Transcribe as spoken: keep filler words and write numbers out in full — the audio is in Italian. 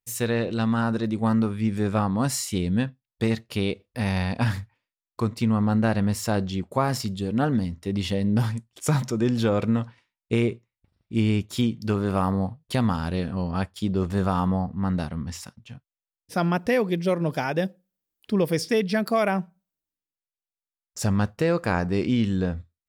essere la madre di quando vivevamo assieme perché eh, continua a mandare messaggi quasi giornalmente dicendo il santo del giorno e, e chi dovevamo chiamare o a chi dovevamo mandare un messaggio. San Matteo che giorno cade? Tu lo festeggi ancora? San Matteo cade il